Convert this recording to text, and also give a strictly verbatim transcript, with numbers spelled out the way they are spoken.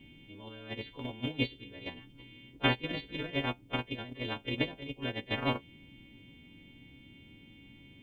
Mi modo de ver es como muy Spielbergiana. Para Steven Spielberg era prácticamente la primera película de terror